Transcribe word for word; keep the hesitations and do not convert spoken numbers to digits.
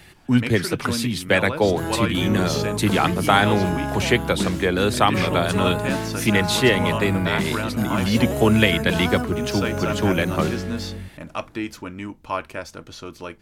udpensler præcis, hvad der går til de ene og til de andre. Der er nogle projekter, som bliver lavet sammen, og der er noget finansiering af den uh, elite-grundlag, der ligger på de to, på de to landhold.